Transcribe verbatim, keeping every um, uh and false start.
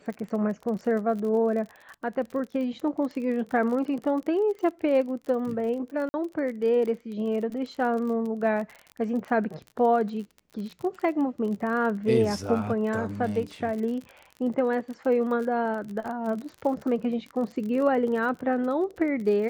essa questão mais conservadora, até porque a gente não conseguiu juntar muito, então tem esse apego também para não perder esse dinheiro, deixar num lugar que a gente sabe que pode, que a gente consegue movimentar, ver, acompanhar, saber que tá ali. Então essas foi uma da, da, dos pontos também que a gente conseguiu alinhar para não perder